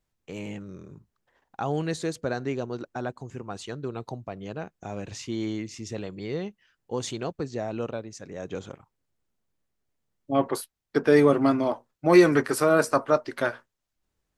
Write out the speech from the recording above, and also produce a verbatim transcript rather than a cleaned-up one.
Em, Aún estoy esperando, digamos, a la confirmación de una compañera, a ver si, si se le mide o si no, pues ya lo realizaría yo solo. No, pues, ¿qué te digo, hermano? Muy enriquecedora esta plática.